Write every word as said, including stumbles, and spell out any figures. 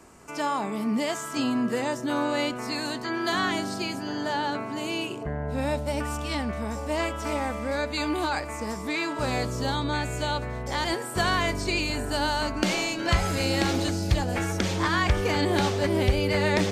Star in this scene, there's no way to deny she's lovely. Perfect skin, perfect hair, perfumed hearts everywhere. Tell myself that inside she's ugly. Maybe I'm just jealous, I can't help but hate her.